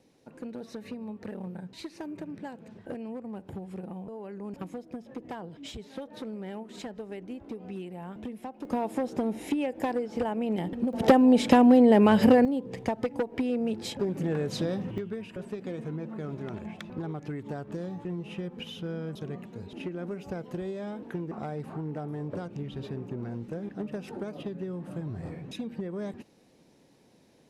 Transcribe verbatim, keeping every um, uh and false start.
Când o să fim împreună. Și s-a întâmplat. În urmă cu vreo două luni am fost în spital și soțul meu și-a dovedit iubirea prin faptul că a fost în fiecare zi la mine. Nu puteam mișca mâinile, m-a hrănit ca pe copiii mici. În tinerețe iubești ca fiecare femeie pe care o întâlnești. La maturitate începi să selectezi. Și la vârsta a treia, când ai fundamentat niște sentimente, atunci îți place de o femeie. Simți nevoia